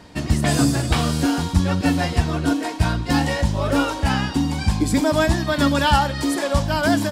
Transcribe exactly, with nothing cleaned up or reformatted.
Y si me vuelvo a enamorar, seré otra vez.